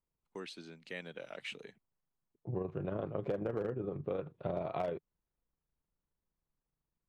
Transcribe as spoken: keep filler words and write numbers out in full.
courses in Canada, actually. World renowned. Okay, I've never heard of them, but uh, I